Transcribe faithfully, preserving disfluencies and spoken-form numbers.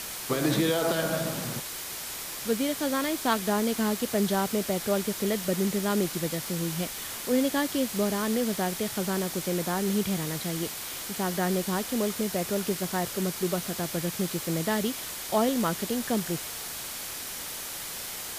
Manage किया जाता है। वज़ीर ख़जाना इसाक डार ने कहा कि पंजाब में पेट्रोल की किल्लत बदइंतज़ामी की वजह से हुई है। उन्होंने कहा कि इस बहरान में वज़ारत ख़जाना को जिम्मेदार नहीं ठहराना चाहिए। इसाक डार ने कहा कि मुल्क में पेट्रोल के ज़खायर को मतलूबा सतह पर रखने की जिम्मेदारी ऑयल मार्केटिंग कंपनी